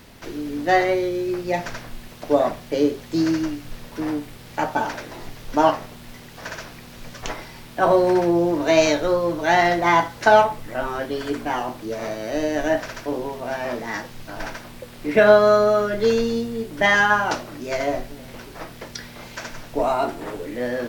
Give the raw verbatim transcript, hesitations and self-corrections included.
Veille, quoi, petit coup, papa, bon. Rouvre et rouvre la porte, jolie barbière, ouvre la porte, jolie barbière. Quoi vaut le